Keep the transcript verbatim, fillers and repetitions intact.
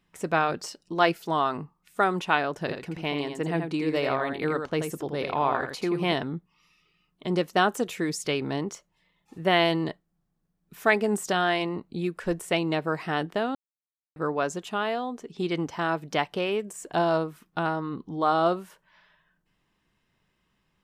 It's about lifelong, from childhood companions, and how dear they are and irreplaceable they are to him. And if that's a true statement, then Frankenstein, you could say, never had those. Never was a child. He didn't have decades of um, love